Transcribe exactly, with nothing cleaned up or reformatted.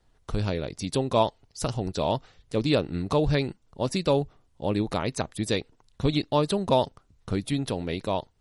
佢係嚟自中國，失控咗，有啲人唔高興。我知道，我了解習主席，佢熱愛中國，佢尊重美國，